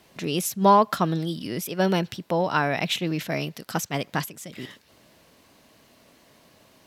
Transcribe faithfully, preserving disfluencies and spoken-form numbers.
surgeries more commonly used, even when people are actually referring to cosmetic plastic surgery?